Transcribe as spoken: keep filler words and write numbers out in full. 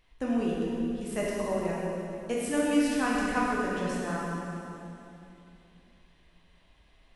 Then weep, he said to Kolya. It's no use trying to comfort them just now.